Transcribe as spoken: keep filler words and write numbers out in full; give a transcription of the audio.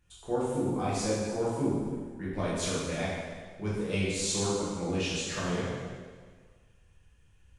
"Corfu, I said Corfu," replied Servadac, with a sort of malicious triumph.